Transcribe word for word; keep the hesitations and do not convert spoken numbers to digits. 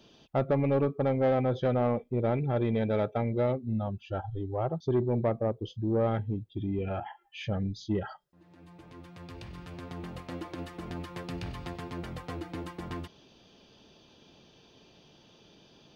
Atau menurut penanggalan nasional Iran, hari ini adalah tanggal enam Syahriwar seribu empat ratus dua Hijriah Syamsiah.